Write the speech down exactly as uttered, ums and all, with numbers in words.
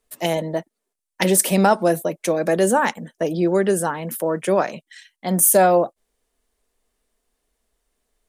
And I just came up with like joy by design, that you were designed for joy. And so